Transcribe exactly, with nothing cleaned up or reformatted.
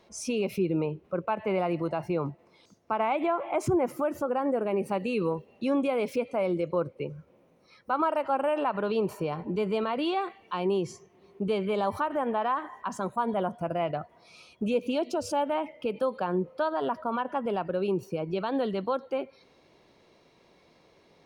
sigue firme por parte de la Diputación. Para ellos es un esfuerzo grande organizativo y un día de fiesta del deporte. Vamos a recorrer la provincia, desde María a Enís, desde Laujar de Andarás a San Juan de los Terreros. dieciocho sedes que tocan todas las comarcas de la provincia, llevando el deporte